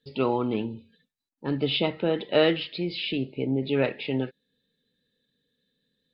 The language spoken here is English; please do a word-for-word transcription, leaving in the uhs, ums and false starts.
dawning, and the shepherd urged his sheep in the direction of